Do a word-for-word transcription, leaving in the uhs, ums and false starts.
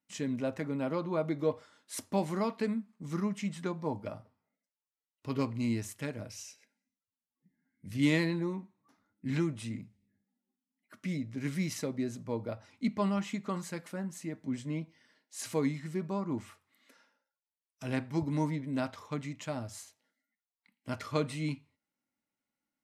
dla tego narodu, aby go z powrotem wrócić do Boga. Podobnie jest teraz. Wielu ludzi kpi, drwi sobie z Boga i ponosi konsekwencje później swoich wyborów. Ale Bóg mówi, nadchodzi czas, nadchodzi